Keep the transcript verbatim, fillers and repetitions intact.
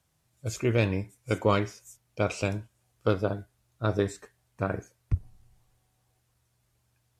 Ysgrifennu, y gwaith, darllen, fyddai, addysg, daeth